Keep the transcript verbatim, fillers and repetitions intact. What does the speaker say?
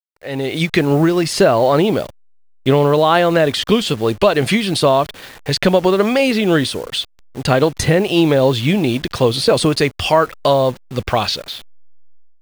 and it, you can really sell on email. You don't rely on that exclusively, but Infusionsoft has come up with an amazing resource entitled ten emails You Need to Close a Sale. So it's a part of the process.